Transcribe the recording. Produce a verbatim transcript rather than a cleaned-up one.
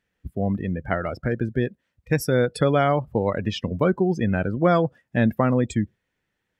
performed in the Paradise Papers bit, Tessa Turlau for additional vocals in that as well, and finally to